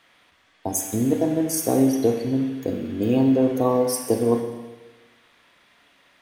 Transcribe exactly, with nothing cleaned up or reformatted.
As independent studies document, the Neanderthals developed